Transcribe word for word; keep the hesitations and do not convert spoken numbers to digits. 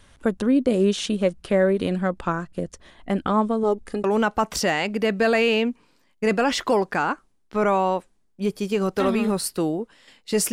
For three days she had carried in her pocket an envelope na patře, kde byly, kde byla školka pro děti těch hotelových uh-huh. hostů, že